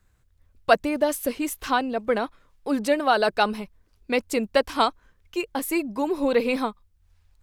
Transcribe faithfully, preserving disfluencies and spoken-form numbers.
ਪਤੇ ਦਾ ਸਹੀ ਸਥਾਨ ਲੱਭਣਾ ਉਲਝਣ ਵਾਲਾ ਕੰਮ ਹੈ। ਮੈਂ ਚਿੰਤਤ ਹਾਂ ਕੀ ਅਸੀਂ ਗੁੰਮ ਹੋ ਰਹੇ ਹਾਂ।